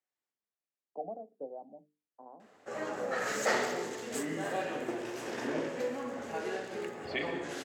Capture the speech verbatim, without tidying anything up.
¿Cómo reaccionamos a Sí.